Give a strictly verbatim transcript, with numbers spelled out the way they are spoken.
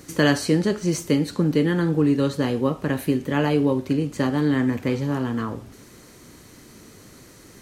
Les instal·lacions existents contenen engolidors d'aigua per a filtrar l'aigua utilitzada en la neteja de la nau.